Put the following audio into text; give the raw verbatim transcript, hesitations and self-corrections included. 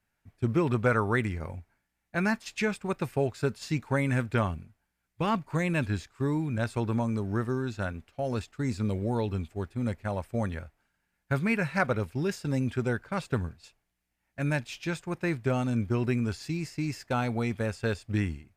to build a better radio, and that's just what the folks at C. Crane have done. Bob Crane and his crew, nestled among the rivers and tallest trees in the world in Fortuna, California, have made a habit of listening to their customers, and that's just what they've done in building the C C Skywave S S B.